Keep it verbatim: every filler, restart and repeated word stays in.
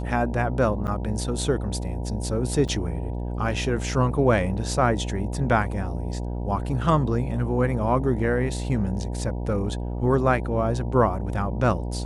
Had that belt not been so circumstanced and so situated, I should have shrunk away into side streets and back alleys, walking humbly and avoiding all gregarious humans except those who were likewise abroad without belts.